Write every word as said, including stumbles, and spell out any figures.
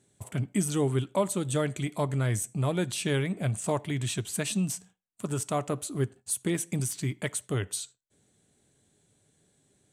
and ISRO will also jointly organize knowledge sharing and thought leadership sessions for the startups with space industry experts.